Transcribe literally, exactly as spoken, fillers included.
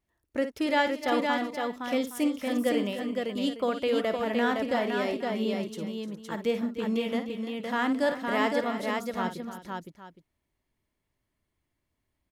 പൃഥ്വിരാജ് ചൗഹാൻ ഖെൽസിംഗ് ഖംഗറിനെ ഈ കോട്ടയുടെ ഭരണാധികാരിയായി നിയമിച്ചു. അദ്ദേഹം പിന്നീട് ഖാൻഗർ രാജവംശം സ്ഥാപിച്ചു.